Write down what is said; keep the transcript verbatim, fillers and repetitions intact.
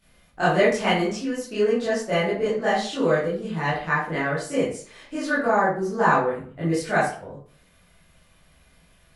Of their tenant, he was feeling just then a bit less sure than he had half an hour since. His regard was lowering and mistrustful.